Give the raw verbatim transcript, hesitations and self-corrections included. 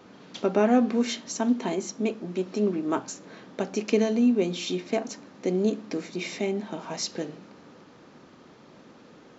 Barbara Bush sometimes made biting remarks, particularly when she felt the need to defend her husband.